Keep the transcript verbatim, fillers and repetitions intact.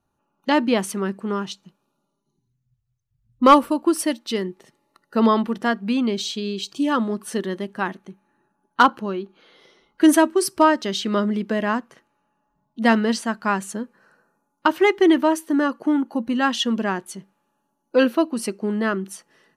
De-abia se mai cunoaște. M-au făcut sergent, că m-am purtat bine și știam o țără de carte. Apoi, când s-a pus pacea și m-am liberat, de-am mers acasă, aflai pe nevastă mea cu un copilaș în brațe. Îl făcuse cu un neamț,